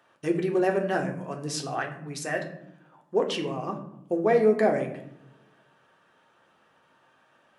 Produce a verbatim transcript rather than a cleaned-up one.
Nobody will ever know on this line, we said, what you are or where you're going.